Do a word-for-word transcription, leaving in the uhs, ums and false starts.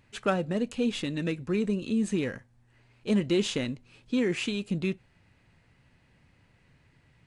prescribe medication to make breathing easier. In addition, he or she can do